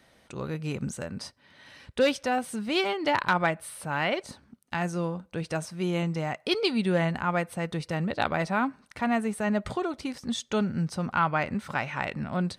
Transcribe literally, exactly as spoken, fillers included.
gegeben sind. Durch das Wählen der Arbeitszeit, also durch das Wählen der individuellen Arbeitszeit durch deinen Mitarbeiter, kann er sich seine produktivsten Stunden zum Arbeiten freihalten. Und